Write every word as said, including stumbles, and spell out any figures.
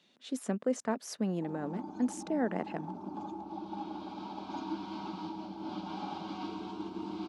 She simply stopped swinging a moment and stared at him.